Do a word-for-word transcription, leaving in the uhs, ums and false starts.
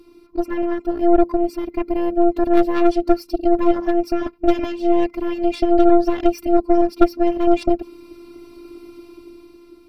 Oznámila to eurokomisárka pre vnútorné záležitosti Ilva Johansson. Vieme, že krajiny Schengenu za istých okolností svoje hraničné